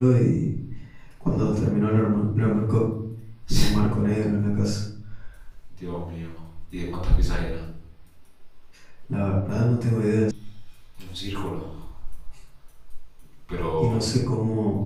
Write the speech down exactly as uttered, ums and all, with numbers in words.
Y cuando terminó lo, lo marcó, un marco negro en la casa. Dios mío, ¿y de cuántas piezas eran? La verdad no tengo idea. Un círculo. Pero... Y no sé cómo...